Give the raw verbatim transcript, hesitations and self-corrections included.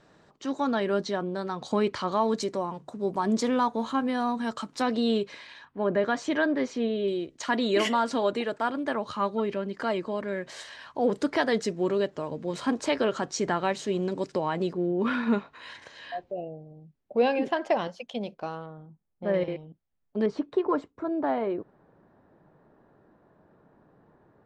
주거나 이러지 않는 한 거의 다가오지도 않고 뭐 만지려고 하면 그냥 갑자기 뭐 내가 싫은 듯이 자리 일어나서 어디로 다른 데로 가고 이러니까 이거를 어, 어떻게 해야 될지 모르겠더라고. 뭐 산책을 같이 나갈 수 있는 것도 아니고. 맞아요. 고양이는 산책 안 시키니까. 네. 예. 근데 시키고 싶은데